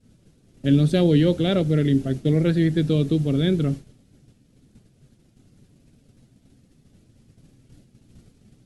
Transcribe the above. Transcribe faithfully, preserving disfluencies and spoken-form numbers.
Él no se abolló, claro, pero el impacto lo recibiste todo tú por dentro.